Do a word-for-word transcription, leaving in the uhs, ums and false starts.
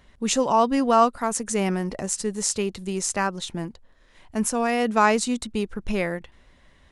We shall all be well cross-examined as to the state of the establishment, and so I advise you to be prepared.